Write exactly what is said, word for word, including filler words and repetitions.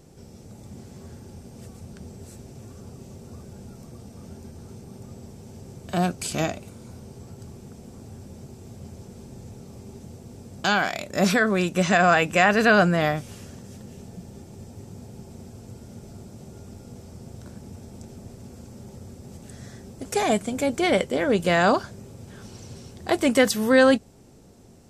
Okay. All right, there we go. I got it on there. Okay, I think I did it. There we go. I think that's really